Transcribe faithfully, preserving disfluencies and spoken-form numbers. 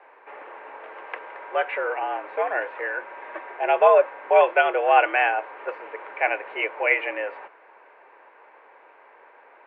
lecture on sonars here, and although it boils down to a lot of math, this is the kind of the key equation is